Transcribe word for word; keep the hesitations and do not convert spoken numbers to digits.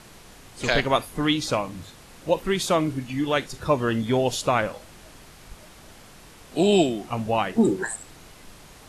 So okay. Think about three songs. What three songs would you like to cover in your style? Ooh. And why? Ooh.